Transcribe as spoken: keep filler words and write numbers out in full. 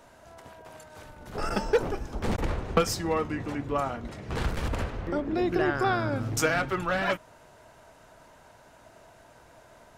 Unless you are legally blind. I'm legally blind. Zap him, Rav.